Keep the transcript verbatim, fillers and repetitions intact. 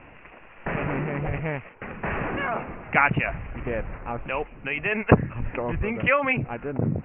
Gotcha. You did. I was nope. No, you didn't. You didn't kill me. I didn't.